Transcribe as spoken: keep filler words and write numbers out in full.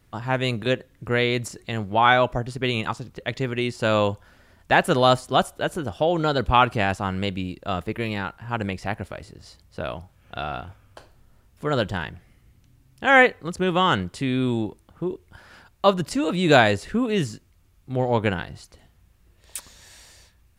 having good grades and while participating in outside activities. So that's a less, let's, that's a whole nother podcast on maybe uh, figuring out how to make sacrifices. So uh, for another time. All right, let's move on to who of the two of you guys, who is more organized?